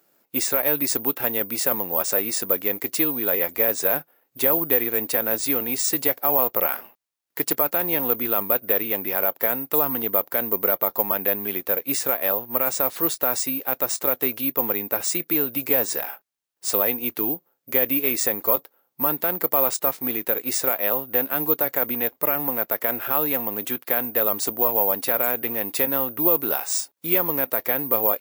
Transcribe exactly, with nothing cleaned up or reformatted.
Israel disebut hanya bisa menguasai sebagian kecil wilayah Gaza, jauh dari rencana Zionis sejak awal perang. Kecepatan yang lebih lambat dari yang diharapkan telah menyebabkan beberapa komandan militer Israel merasa frustasi atas strategi pemerintah sipil di Gaza. Selain itu, Gadi Eisenkot, mantan kepala staf militer Israel dan anggota kabinet perang mengatakan hal yang mengejutkan dalam sebuah wawancara dengan Channel dua belas. Ia mengatakan bahwa